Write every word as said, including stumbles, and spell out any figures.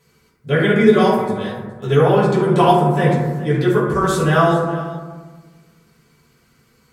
They're going to be the Dolphins, man. They're always doing Dolphin things. You have different personnel.